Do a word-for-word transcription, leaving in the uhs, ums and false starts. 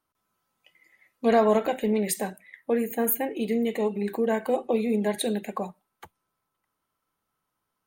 Gora borroka feminista, hori izan zen Iruñeko bilkurako oihu indartsuenetakoa.